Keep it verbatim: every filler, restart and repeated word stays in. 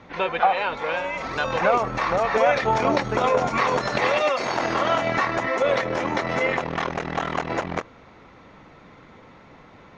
No, but uh, downs, right? Not no, no, that's one on the